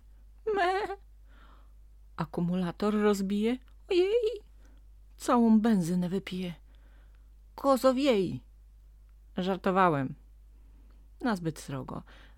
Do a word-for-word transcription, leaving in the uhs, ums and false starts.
Me. Akumulator rozbije. Ojej. Całą benzynę wypije. Kozo wiej. Żartowałem. Nazbyt srogo.